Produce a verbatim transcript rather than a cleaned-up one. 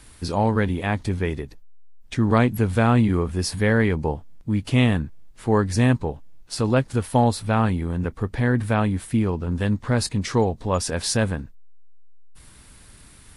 is already activated. To write the value of this variable, we can, for example, select the false value in the prepared value field and then press control plus F seven.